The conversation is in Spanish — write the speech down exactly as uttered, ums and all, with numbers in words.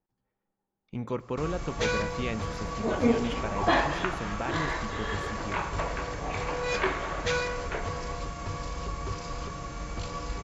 Incorporó la topografía en sus estimaciones para edificios en varios tipos de sitios.